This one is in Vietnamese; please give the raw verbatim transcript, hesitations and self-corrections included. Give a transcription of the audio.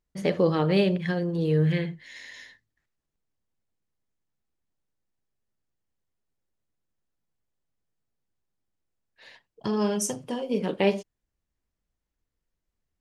sẽ phù hợp với em hơn nhiều ha. Ờ, sắp tới thì thật ra